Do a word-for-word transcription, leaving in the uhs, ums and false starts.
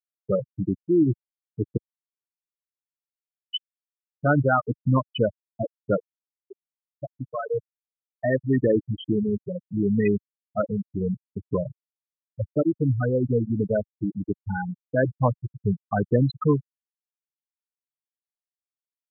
But the key is that it turns out it's not just experts. Everyday consumers like you and me are influenced as well. A study from Hyogo University in Japan said participants identical